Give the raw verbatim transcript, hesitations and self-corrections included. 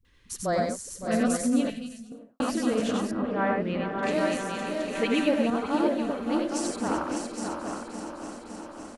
Splice. My most communication observations of our main that you have not yet completely stopped.